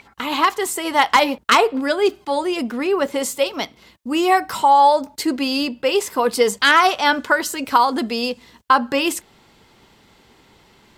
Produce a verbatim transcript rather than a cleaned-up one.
I have to say that I, I really fully agree with his statement. We are called to be base coaches. I am personally called to be a base